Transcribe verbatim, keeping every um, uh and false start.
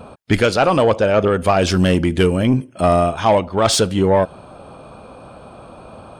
because I don't know what that other advisor may be doing, uh, how aggressive you are.